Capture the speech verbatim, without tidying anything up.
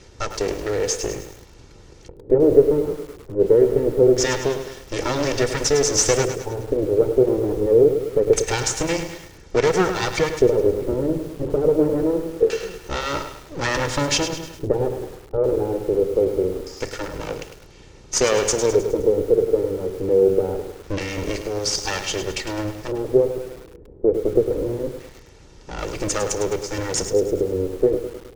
update your A S T. The only difference, the very same code example, the only difference is instead of asking directly on that node that gets passed to me, whatever object that I return inside of my inner, uh, my inner function, that automatically replaces the current node. So it's a little bit simple. Instead of saying like node.name equals, I actually return an object with a different name. Uh, you can tell it's a little bit cleaner as opposed to doing a string.